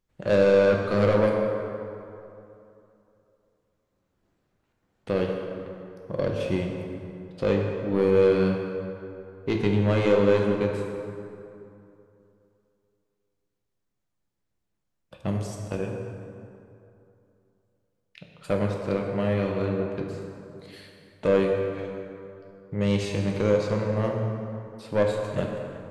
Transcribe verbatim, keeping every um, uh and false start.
آه كهرباء. طيب وألفين. طيب و ايه تاني؟ مية وغاز وكده. خمسة آلاف. خمسة آلاف مية وغاز وكده. طيب ماشي، احنا كده وصلنا سبعة وستين ألف.